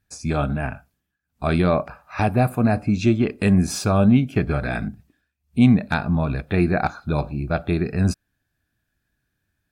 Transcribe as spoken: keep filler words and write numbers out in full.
است یا نه؟ آیا هدف و نتیجه انسانی که دارند این اعمال غیر اخلاقی و غیر انسانی